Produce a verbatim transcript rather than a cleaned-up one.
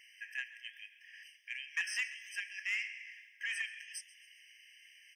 Merci pour vous accueillir. Plus